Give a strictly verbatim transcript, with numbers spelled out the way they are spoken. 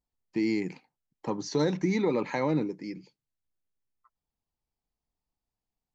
تقيل. طب السؤال تقيل ولا الحيوان اللي تقيل؟